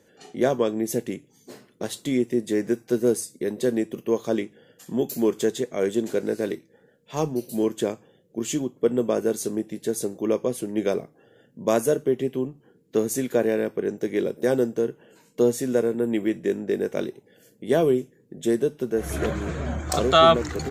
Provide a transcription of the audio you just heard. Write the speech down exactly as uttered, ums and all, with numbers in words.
या मागणीसाठी आष्टी येथे जयदत्त धस यांच्या नेतृत्वाखाली मूक मोर्चाचे आयोजन करण्यात आले. हा मूक मोर्चा कृषी उत्पन्न बाजार समितीच्या संकुलापासून निघाला. बाजारपेठेतून तहसील कार्यालयापर्यंत गेला. त्यानंतर तहसीलदारांना निवेदन देण्यात आले. यावेळी जयदत्त धस यांनी